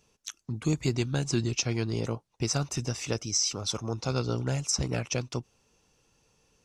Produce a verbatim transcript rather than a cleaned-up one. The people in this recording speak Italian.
Due piedi e mezzo di acciaio nero, pesante ed affilatissima, sormontata da un'elsa in argento